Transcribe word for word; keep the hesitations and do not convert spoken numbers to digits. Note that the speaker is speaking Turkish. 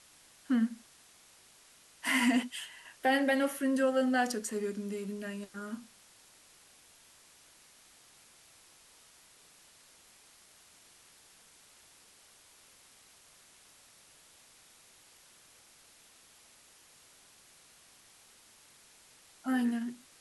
Hı. Ben ben o fırıncı olanı daha çok seviyordum diğerinden ya. Aynen.